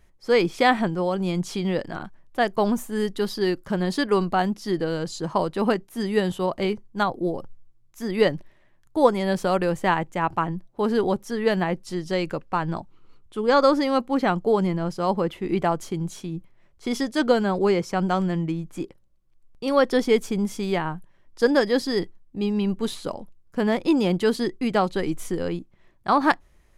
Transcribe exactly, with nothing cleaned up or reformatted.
所以现在很多年轻人啊，在公司就是可能是轮班制的时候，就会自愿说，诶，那我自愿过年的时候留下来加班，或是我自愿来值这个班哦。主要都是因为不想过年的时候回去遇到亲戚。其实这个呢，我也相当能理解，因为这些亲戚啊，真的就是明明不熟，可能一年就是遇到这一次而已，然后他